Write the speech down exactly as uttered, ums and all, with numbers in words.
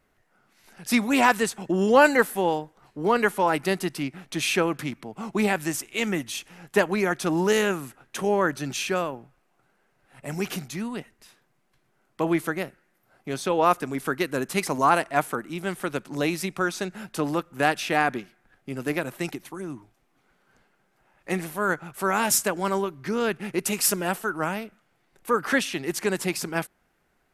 See, we have this wonderful, wonderful identity to show people. We have this image that we are to live towards and show. And we can do it. But we forget. You know, so often we forget that it takes a lot of effort, even for the lazy person, to look that shabby. You know, they got to think it through. And for, for us that want to look good, it takes some effort, right? For a Christian, it's going to take some effort.